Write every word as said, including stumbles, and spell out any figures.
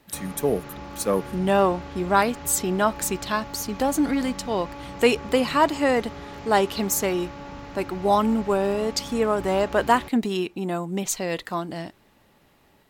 to talk. So no, he writes, he knocks, he taps, he doesn't really talk. They they had heard like him say like one word here or there, but that can be, you know, misheard, can't it?